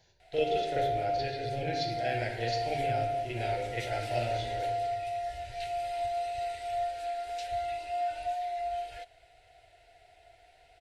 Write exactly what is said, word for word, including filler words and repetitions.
Tots els personatges es donen cita en aquest comiat final que canta la Zoe.